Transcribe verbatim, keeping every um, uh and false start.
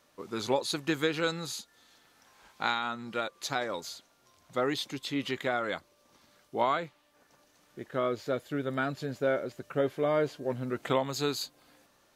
There's lots of divisions and uh, tails. Very strategic area. Why? Because uh, through the mountains there, as the crow flies, one hundred kilometers,